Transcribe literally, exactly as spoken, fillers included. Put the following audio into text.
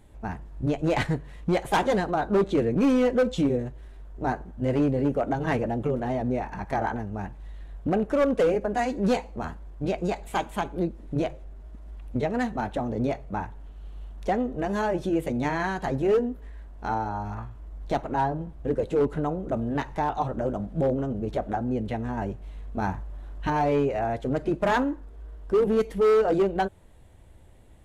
và nhẹ nhẹ nhẹ sáng cho nó mà đôi chỉ là nghi đôi chỉ mà neri neri có đăng hay cả đăng luôn ai mẹ cả đã năng mà mình kron tế bàn tay nhẹ và nhẹ nhẹ sạch sạch nhẹ chẳng đó bà tròn để nhẹ bà chẳng nắng hơi chia sẻ nhà thải dương chập đám rồi cả trôi nóng đầm nặng cao ở đâu đầm bông năng bị chập đám miền chẳng hai mà hai chúng nó ti pram cứ viết thưa ở dương đăng